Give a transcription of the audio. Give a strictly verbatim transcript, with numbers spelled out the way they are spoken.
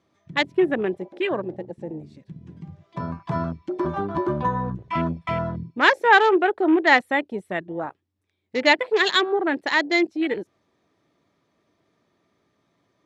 a cikin zamantakewar mu ta ƙasar Nijar. Masu sauraron mu barkanmu da sake saduwa. Rigakafin al'amuran ta'addanci da